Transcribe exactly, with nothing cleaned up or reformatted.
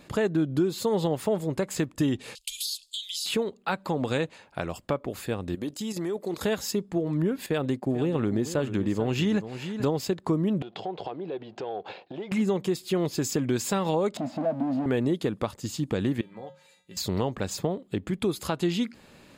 Près de deux cents enfants vont accepter. À Cambrai. Alors pas pour faire des bêtises, mais au contraire, c'est pour mieux faire découvrir le message de l'Évangile dans cette commune de trente-trois mille habitants. L'église en question, c'est celle de Saint-Roch. C'est la deuxième année qu'elle participe à l'événement et son emplacement est plutôt stratégique.